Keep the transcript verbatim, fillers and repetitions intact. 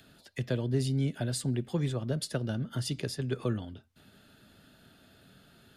est alors désigné à l'Assemblée provisoire d'Amsterdam ainsi qu'à celle de Hollande.